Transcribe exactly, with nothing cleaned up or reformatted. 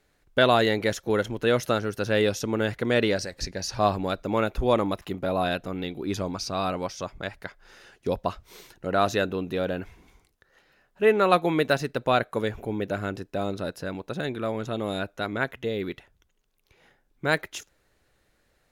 pelaajien keskuudessa, mutta jostain syystä se ei ole semmoinen ehkä mediaseksikäs hahmo, että monet huonommatkin pelaajat on niin kuin isommassa arvossa, ehkä jopa noiden asiantuntijoiden rinnalla kuin mitä sitten Barkovi, kuin mitä hän sitten ansaitsee, mutta sen kyllä voin sanoa, että McDavid, Mac